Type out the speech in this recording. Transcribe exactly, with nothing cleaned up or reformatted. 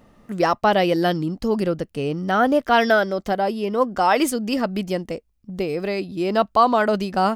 ವ್ಯಾಪಾರ ಎಲ್ಲ ನಿಂತ್ಹೋಗಿರೋದಕ್ಕೆ ನಾನೇ ಕಾರಣ ಅನ್ನೋ ಥರ ಏನೋ ಗಾಳಿ ಸುದ್ದಿ ಹಬ್ಬಿದ್ಯಂತೆ. ದೇವ್ರೇ! ಏನಪ್ಪಾ ಮಾಡೋದೀಗ?!